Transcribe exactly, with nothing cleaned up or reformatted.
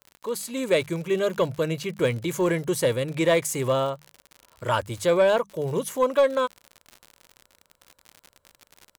कसली vacuum cleaner कंपनीची twenty four into seven गिरायक सेवा? रातीच्या वेळार कोणूच फोन काडना.